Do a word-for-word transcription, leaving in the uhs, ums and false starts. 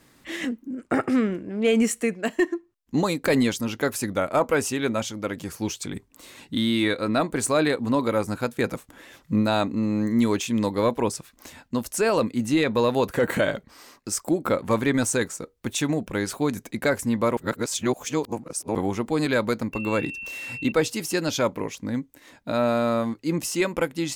Мне не стыдно. Мы, конечно же, как всегда, опросили наших дорогих слушателей. И нам прислали много разных ответов на не очень много вопросов. Но в целом идея была вот какая. Скука во время секса. Почему происходит и как с ней бороться? Вы уже поняли, об этом поговорить. И почти все наши опрошенные, э, им всем практически